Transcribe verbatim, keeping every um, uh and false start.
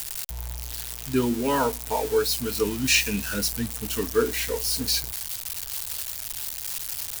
The War Powers Resolution has been controversial since